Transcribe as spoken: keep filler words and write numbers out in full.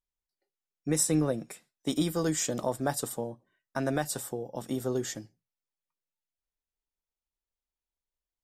Missing link: the evolution of metaphor and the metaphor of evolution.